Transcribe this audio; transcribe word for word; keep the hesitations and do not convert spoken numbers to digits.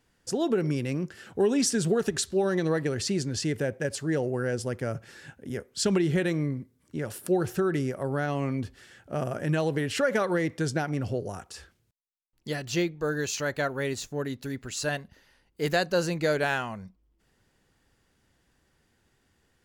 a little bit of meaning, or at least is worth exploring in the regular season to see if that that's real. Whereas like a, you know, somebody hitting, you know, four thirty around uh, an elevated strikeout rate does not mean a whole lot. Yeah. Jake Burger's strikeout rate is forty-three percent. If that doesn't go down,